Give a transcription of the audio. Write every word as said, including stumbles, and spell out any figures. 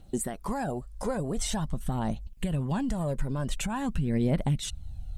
that grow, grow with Shopify. Get a one dollar per month trial period at